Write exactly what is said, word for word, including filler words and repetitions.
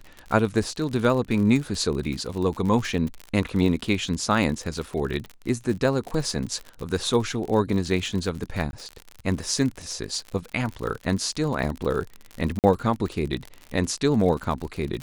out of the still developing new facilities of locomotion and communication science has afforded, is the deliquescence of the social organizations of the past, and the synthesis of ampler and still ampler, and more complicated, and still more complicated,